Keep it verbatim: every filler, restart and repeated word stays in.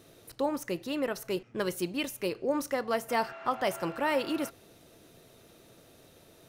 В Томской, Кемеровской, Новосибирской, Омской областях, Алтайском крае и Республике